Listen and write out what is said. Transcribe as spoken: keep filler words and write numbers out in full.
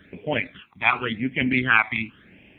the point. That way you can be happy,